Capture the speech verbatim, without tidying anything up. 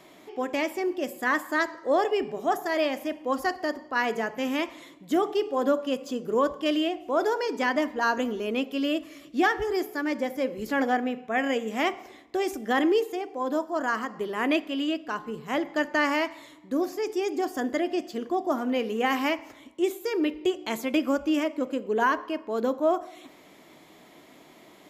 Potassium के साथ साथ और भी बहुत सारे ऐसे पोषक तत्व पाए जाते हैं जो कि पौधों की अच्छी ग्रोथ के लिए, पौधों में ज़्यादा फ्लावरिंग लेने के लिए, या फिर इस समय जैसे भीषण गर्मी पड़ रही है तो इस गर्मी से पौधों को राहत दिलाने के लिए काफ़ी हेल्प करता है। दूसरी चीज़, जो संतरे के छिलकों को हमने लिया है, इससे मिट्टी एसिडिक होती है क्योंकि गुलाब के पौधों को